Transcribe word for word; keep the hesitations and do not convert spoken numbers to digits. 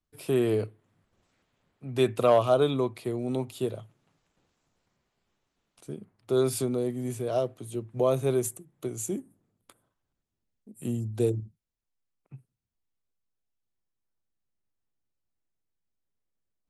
que de trabajar en lo que uno quiera, ¿sí? Entonces, si uno dice, ah, pues yo voy a hacer esto, pues sí, y de,